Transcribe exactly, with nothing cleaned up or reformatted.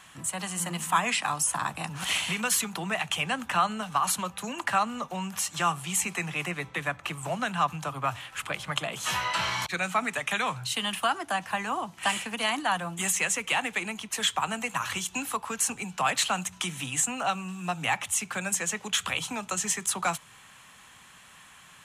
Das ist eine Falschaussage. Wie man Symptome erkennen kann, was man tun kann und ja, wie Sie den Redewettbewerb gewonnen haben, darüber sprechen wir gleich. Schönen Vormittag, hallo. Schönen Vormittag, hallo. Danke für die Einladung. Ja, sehr, sehr gerne. Bei Ihnen gibt es ja spannende Nachrichten. Vor kurzem in Deutschland gewesen. Ähm, man merkt, Sie können sehr, sehr gut sprechen und das ist jetzt sogar